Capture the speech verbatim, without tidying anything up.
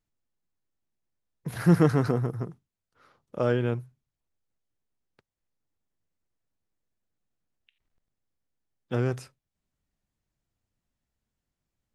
Aynen. Evet.